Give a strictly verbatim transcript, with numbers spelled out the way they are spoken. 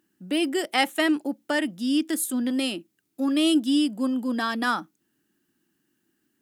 big F M उप्पर गीत सुनने उ'नें गी गुनगुनाना